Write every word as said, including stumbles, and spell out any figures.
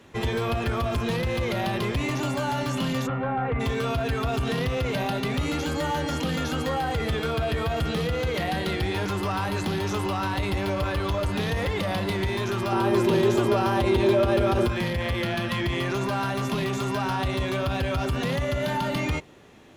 Не говорю о зле, я не вижу зла, не слышу зла. Не говорю о зле, я не вижу зла, не слышу зла. Не говорю о зле, я не вижу зла, не слышу зла. Не говорю о зле, я не вижу зла, не слышу зла. Не говорю о зле.